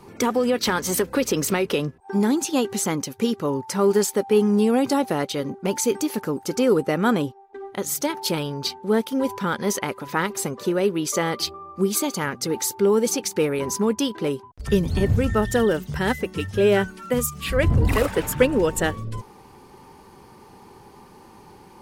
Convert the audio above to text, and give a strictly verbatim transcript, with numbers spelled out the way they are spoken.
Double your chances of quitting smoking. ninety-eight percent of people told us that being neurodivergent makes it difficult to deal with their money. At Step Change, working with partners Equifax and Q A Research, we set out to explore this experience more deeply. In every bottle of perfectly clear, there's triple filtered spring water.